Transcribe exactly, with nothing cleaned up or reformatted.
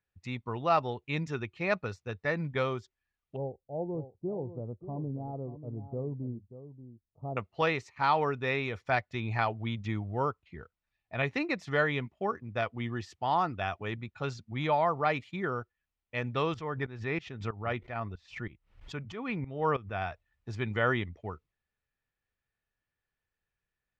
deeper level into the campus that then goes, well, all those skills that are coming out of an Adobe kind of place, how are they affecting how we do work here? And I think it's very important that we respond that way because we are right here and those organizations are right down the street. So doing more of that has been very important.